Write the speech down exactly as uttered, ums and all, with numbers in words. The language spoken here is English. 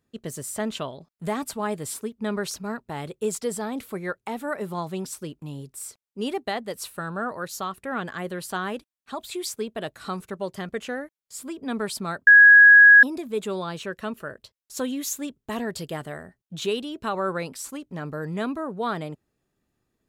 Sleep is essential. That's why the Sleep Number Smart Bed is designed for your ever-evolving sleep needs. Need a bed that's firmer or softer on either side? Helps you sleep at a comfortable temperature? Sleep Number Smart individualize your comfort, so you sleep better together. J D Power ranks Sleep Number number one in